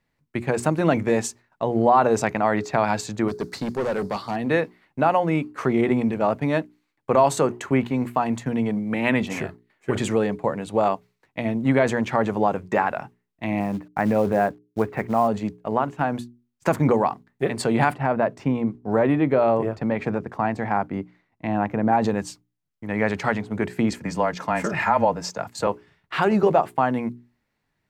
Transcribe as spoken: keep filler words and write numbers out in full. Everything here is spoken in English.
Because something like this, a lot of this I can already tell has to do with the people that are behind it, not only creating and developing it, but also tweaking, fine-tuning, and managing sure, it, sure. which is really important as well. And you guys are in charge of a lot of data. And I know that with technology, a lot of times stuff can go wrong. Yeah. And so you have to have that team ready to go yeah. to make sure that the clients are happy. And I can imagine it's, you know, you guys are charging some good fees for these large clients sure. to have all this stuff. So how do you go about finding